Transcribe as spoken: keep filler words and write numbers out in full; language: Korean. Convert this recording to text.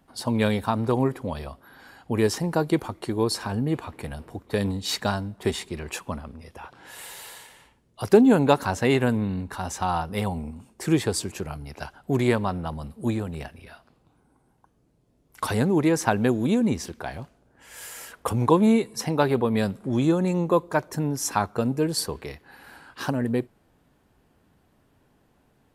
성령의 감동을 통하여 우리의 생각이 바뀌고 삶이 바뀌는 복된 시간 되시기를 축원합니다. 어떤 유언가 가사에 이런 가사 내용 들으셨을 줄 압니다. 우리의 만남은 우연이 아니야. 과연 우리의 삶에 우연이 있을까요? 곰곰이 생각해 보면 우연인 것 같은 사건들 속에 하나님의